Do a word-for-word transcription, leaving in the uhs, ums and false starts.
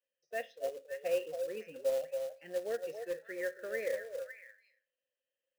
especially if the pay is reasonable and the work is good for your career.